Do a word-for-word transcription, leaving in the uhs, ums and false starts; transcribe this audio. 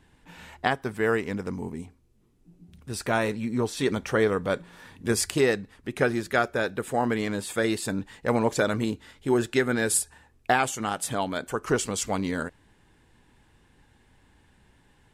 At the very end of the movie, this guy, you, you'll see it in the trailer, but this kid, because he's got that deformity in his face and everyone looks at him, he, he was given this astronaut's helmet for Christmas one year.